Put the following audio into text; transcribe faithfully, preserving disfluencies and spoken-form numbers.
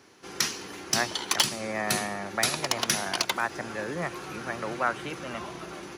Đây, cặp này bán cho anh em là ba trăm rưỡi nha, chuyển khoản đủ bao ship đây nè.